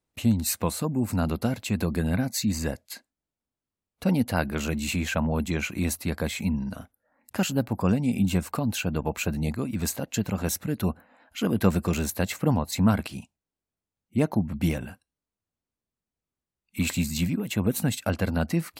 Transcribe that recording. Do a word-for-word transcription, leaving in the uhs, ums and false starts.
Pięć sposobów na dotarcie do generacji Z. To nie tak, że dzisiejsza młodzież jest jakaś inna. Każde pokolenie idzie w kontrze do poprzedniego i wystarczy trochę sprytu, żeby to wykorzystać w promocji marki. Jakub Biel. Jeśli zdziwiła Cię obecność alternatywki